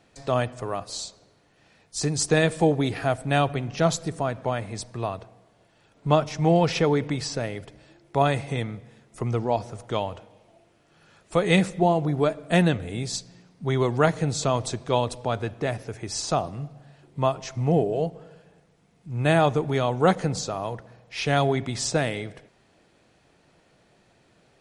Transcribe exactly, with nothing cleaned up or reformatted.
died for us. Since therefore we have now been justified by his blood, much more shall we be saved by him from the wrath of God. For if while we were enemies we were reconciled to God by the death of his Son, much more, now that we are reconciled, shall we be saved